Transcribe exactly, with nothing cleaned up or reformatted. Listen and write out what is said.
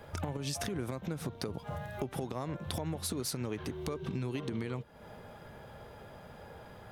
enregistré le vingt-neuf octobre. Au programme, trois morceaux aux sonorités pop nourris de mélancolie.